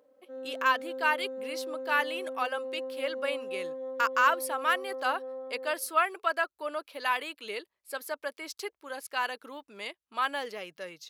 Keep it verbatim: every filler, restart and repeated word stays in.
ई आधिकारिक ग्रीष्मकालीन ओलम्पिक खेल बनि गेल आ आब सामान्यतः एकर स्वर्ण पदक कोनो खेलाड़ीक लेल सबसँ प्रतिष्ठित पुरस्कारक रूपमे मानल जाइत अछि।